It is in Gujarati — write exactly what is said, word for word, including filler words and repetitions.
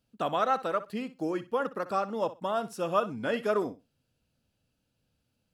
તમારા તરફથી કોઈ પણ પ્રકારનું અપમાન સહન નહીં કરું.